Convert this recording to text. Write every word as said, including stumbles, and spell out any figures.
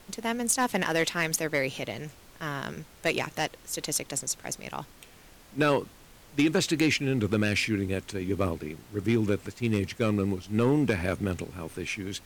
to them and stuff, and other times they're very hidden. Um, but yeah, that statistic doesn't surprise me at all. Now, the investigation into the mass shooting at uh, Uvalde revealed that the teenage gunman was known to have mental health issues.